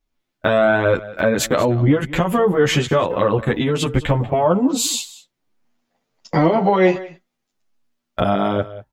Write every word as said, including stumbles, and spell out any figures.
Uh, and it's got a weird cover where she's got, or like her ears have become horns. Oh boy. Uh,